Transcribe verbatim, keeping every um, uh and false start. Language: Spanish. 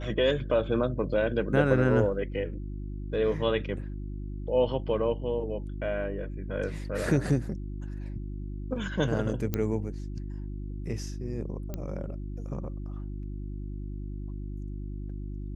Si quieres, para ser más brutal, le, le No, no, no, pongo no. de que, le dibujo de que ojo por ojo, boca y así, ¿sabes? Para... No, no te preocupes. Ese, a ver. ah,